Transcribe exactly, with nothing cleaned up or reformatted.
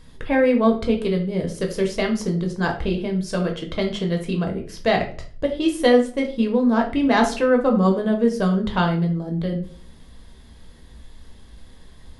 Perry won't take it amiss if Sir Sampson does not pay him so much attention as he might expect, but he says that he will not be master of a moment of his own time in London.